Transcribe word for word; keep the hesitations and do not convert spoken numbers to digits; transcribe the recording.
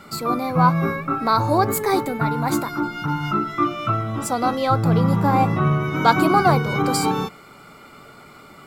少年は魔法使いとなりました。その実を鳥に変え化け物へと落とし、